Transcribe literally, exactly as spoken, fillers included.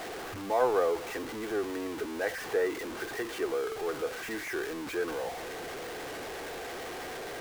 Tomorrow can either mean the next day in particular or the future in general.